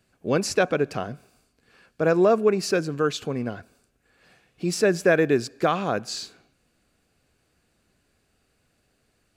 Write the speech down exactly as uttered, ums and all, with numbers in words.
one step at a time. But I love what he says in verse twenty-nine. He says that it is God's